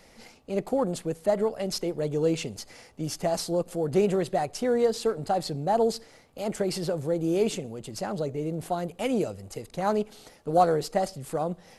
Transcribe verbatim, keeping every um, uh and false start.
in accordance with federal and state regulations. These tests look for dangerous bacteria, certain types of metals, and traces of radiation, which it sounds like they didn't find any of in Tift County. The water is tested from